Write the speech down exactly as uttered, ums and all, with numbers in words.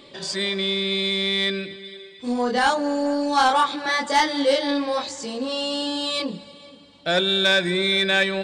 للمحسنين هدى ورحمة للمحسنين الذين